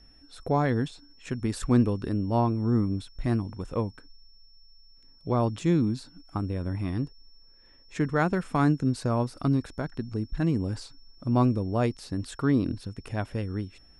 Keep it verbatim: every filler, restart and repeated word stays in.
Squires should be swindled in long rooms panelled with oak, while Jews, on the other hand, should rather find themselves unexpectedly penniless among the lights and screens of the Café Riche.